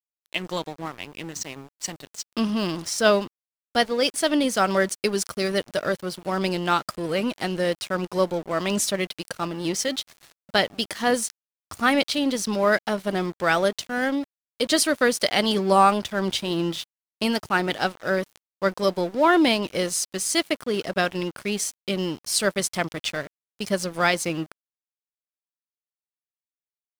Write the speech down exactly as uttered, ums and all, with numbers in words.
and global warming in the same sentence. Mm-hmm. So by the late seventies onwards, it was clear that the Earth was warming and not cooling, and the term global warming started to be common usage. But because climate change is more of an umbrella term, it just refers to any long-term change in the climate of Earth, where global warming is specifically about an increase in surface temperature because of rising